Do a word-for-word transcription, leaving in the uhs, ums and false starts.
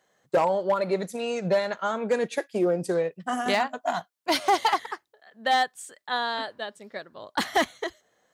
don't want to give it to me, then I'm going to trick you into it. Yeah. How about that? That's uh, that's incredible.